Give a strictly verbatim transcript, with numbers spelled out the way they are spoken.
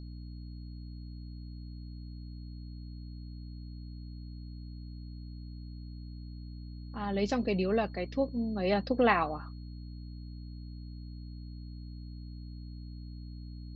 À, lấy trong cái điếu là cái thuốc ấy à, thuốc lào à?